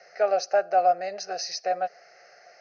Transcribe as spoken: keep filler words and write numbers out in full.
que l'estat d'elements de sistema